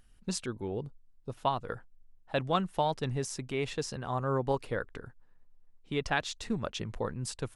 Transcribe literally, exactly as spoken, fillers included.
Mister Gould, the father, had one fault in his sagacious and honorable character. He attached too much importance to